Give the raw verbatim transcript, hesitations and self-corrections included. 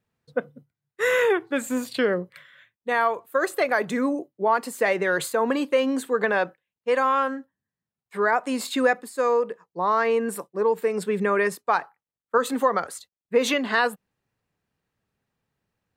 This is true. Now, first thing I do want to say, there are so many things we're going to hit on throughout these two episode lines, little things we've noticed. But first and foremost, Vision has